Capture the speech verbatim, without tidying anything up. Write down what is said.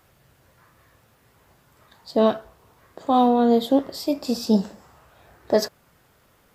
pour avoir le son, c'est ici. Parce